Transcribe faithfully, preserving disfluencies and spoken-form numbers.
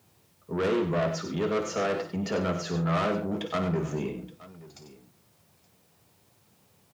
Ray war zu ihrer Zeit international gut angesehen.